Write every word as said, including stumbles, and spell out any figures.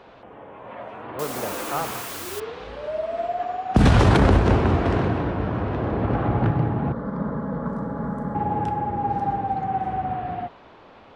Ой, блядь, а?